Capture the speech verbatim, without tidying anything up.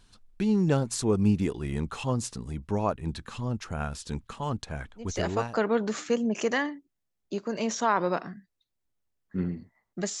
being not so immediately and constantly brought into contrast and contact with نفسي a lack. افكر برضو في فيلم كده يكون ايه صعب بقى مم. بس